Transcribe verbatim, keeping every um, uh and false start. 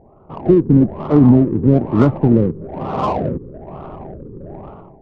Goed met één nul voor Westerlo.